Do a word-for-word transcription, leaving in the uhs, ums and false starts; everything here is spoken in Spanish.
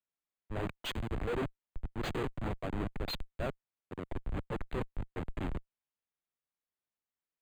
La ilusión de ver busca una apariencia similar, pero con un efecto deportivo.